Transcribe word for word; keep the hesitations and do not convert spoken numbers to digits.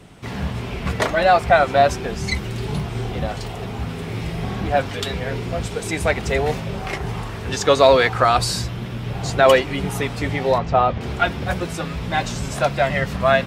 Right now it's kind of a mess because, you know, we haven't been in here much, but see, it's like a table. It just goes all the way across. So that way we can sleep two people on top. I, I put some mattresses and stuff down here for mine.